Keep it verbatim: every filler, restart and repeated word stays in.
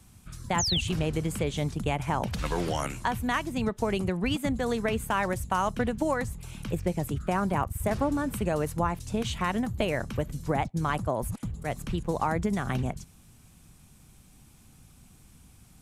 That's when she made the decision to get help. Number one. Us Magazine reporting the reason Billy Ray Cyrus filed for divorce is because he found out several months ago his wife Tish had an affair with Bret Michaels. Bret's people are denying it.